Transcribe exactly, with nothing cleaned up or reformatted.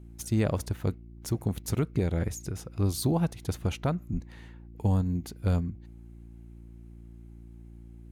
die ja aus der Zukunft zurückgereist ist. Also so hatte ich das verstanden. Und ähm,